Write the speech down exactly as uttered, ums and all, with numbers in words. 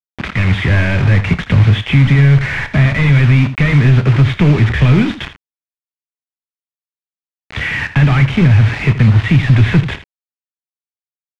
games, uh, their Kickstarter studio. Uh, anyway, the game is The Store is Closed. And IKEA have hit them with a cease and desist